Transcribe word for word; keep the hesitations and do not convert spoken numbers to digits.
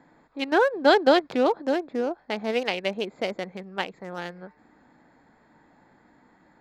You know, don't don't you don't you like having like the headsets and hand mics and one